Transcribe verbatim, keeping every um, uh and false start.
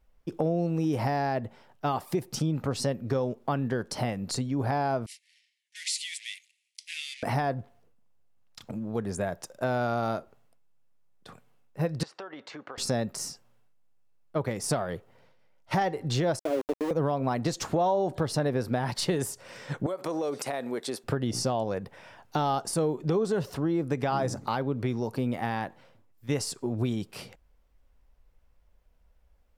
only had uh, fifteen percent go under ten. So you have, excuse me, had, what is that? Uh, had just thirty-two percent. Okay, sorry. Had just the wrong line. Just twelve percent of his matches went below ten, which is pretty solid. Uh, so those are three of the guys I would be looking at this week.